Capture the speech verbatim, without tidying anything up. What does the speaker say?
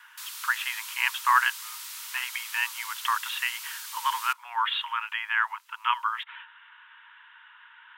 preseason camp started, maybe then you would start to see a little bit more solidity there with the numbers.